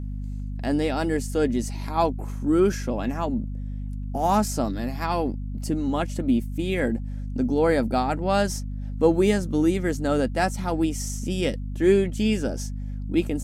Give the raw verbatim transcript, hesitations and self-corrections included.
And they understood just how crucial and how awesome and how too much to be feared the glory of God was. But we as believers know that that's how we see it through Jesus. We can